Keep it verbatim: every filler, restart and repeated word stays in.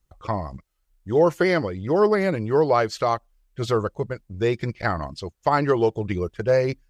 com. Your family, your land, and your livestock deserve equipment they can count on. So find your local dealer today.